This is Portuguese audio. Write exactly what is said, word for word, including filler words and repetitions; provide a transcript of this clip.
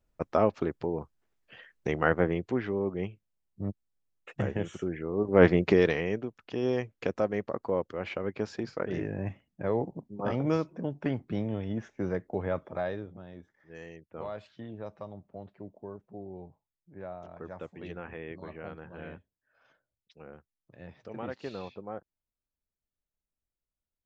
tal. Eu falei, pô, Neymar vai vir pro jogo, hein? Hum. Vai vir pro jogo, vai vir querendo, porque quer estar bem pra Copa. Eu achava que ia ser isso Pois aí. é. Eu ainda Mas, tenho um tempinho aí, se quiser correr atrás, mas é, eu então, acho que já tá num ponto que o corpo o já, corpo já tá foi, pedindo não, não arrego já, né? acompanha. É, é. É Tomara que não, triste. tomara,